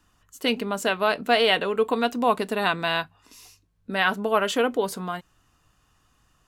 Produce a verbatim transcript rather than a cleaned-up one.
Så tänker man så här, vad, vad är det? Och då kommer jag tillbaka till det här med, med att bara köra på som man